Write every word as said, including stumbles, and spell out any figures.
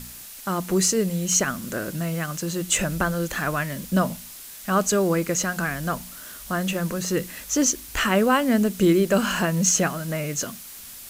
啊、呃，不是你想的那样，就是全班都是台湾人 no， 然后只有我一个香港人 no， 完全不是，是台湾人的比例都很小的那一种。